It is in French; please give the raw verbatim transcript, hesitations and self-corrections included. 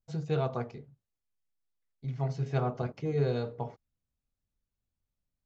se faire attaquer. Ils vont se faire attaquer euh, par